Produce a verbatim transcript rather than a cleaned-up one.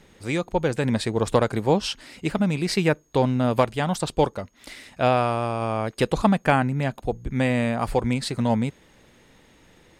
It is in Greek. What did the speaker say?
Δύο εκπομπές, δεν είμαι σίγουρος τώρα ακριβώς, είχαμε μιλήσει για τον Βαρδιάνο στα Σπόρκα. Α, και το είχαμε κάνει με, με αφορμή, συγγνώμη,